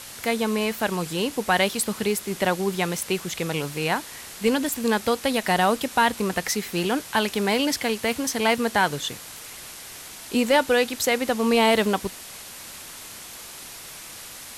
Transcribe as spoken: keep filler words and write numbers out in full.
για μια εφαρμογή που παρέχει στο χρήστη τραγούδια με στίχους και μελωδία, δίνοντας τη δυνατότητα για καραόκε πάρτι μεταξύ φίλων, αλλά και με Έλληνες καλλιτέχνες σε live μετάδοση. Η ιδέα προέκυψε έπειτα από μια έρευνα που